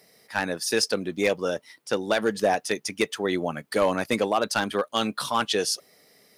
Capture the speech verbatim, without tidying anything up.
kind of system to be able to to leverage that to, to get to where you want to go. And I think a lot of times we're unconscious